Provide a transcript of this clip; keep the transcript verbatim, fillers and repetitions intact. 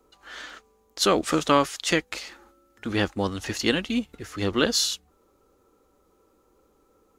So first off, check, do we have more than fifty energy? If we have less,